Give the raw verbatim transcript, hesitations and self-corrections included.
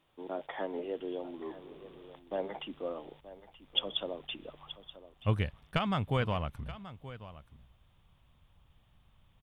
ငါခံနေရတဲ့ကြောင့်မလို့နိုင်မထိသွားတော့နိုင်မထိ၆ချက်လောက်ထိတာပါ၆ချက်လောက်ဟုတ်ကဲ့ကားမှန်ကွဲသွားလားခင်ဗျာကားမှန်ကွဲသွားလားခင်ဗျာ